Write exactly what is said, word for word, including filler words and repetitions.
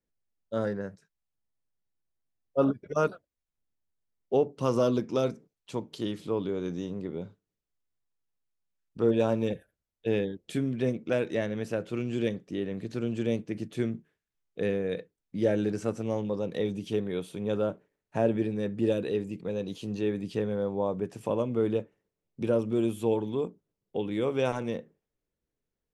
Aynen. Pazarlıklar, o pazarlıklar çok keyifli oluyor dediğin gibi. Böyle hani e, tüm renkler, yani mesela turuncu renk diyelim ki, turuncu renkteki tüm e, yerleri satın almadan ev dikemiyorsun, ya da her birine birer ev dikmeden ikinci evi dikememe muhabbeti falan, böyle biraz böyle zorlu oluyor ve hani